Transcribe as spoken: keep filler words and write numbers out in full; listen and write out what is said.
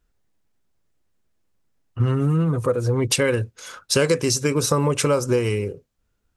Mm, me parece muy chévere. O sea que a ti sí te gustan mucho las de